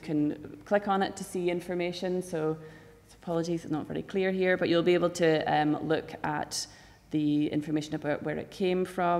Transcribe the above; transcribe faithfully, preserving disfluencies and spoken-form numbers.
You can click on it to see information, so apologies, it's not very clear here, but you'll be able to um, look at the information about where it came from.